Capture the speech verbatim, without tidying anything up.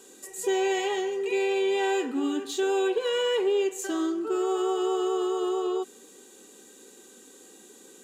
생기의 구주의 선고